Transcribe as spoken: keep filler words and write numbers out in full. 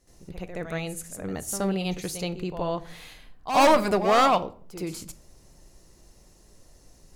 pick their brains because I've met so many interesting people all over the world, dude.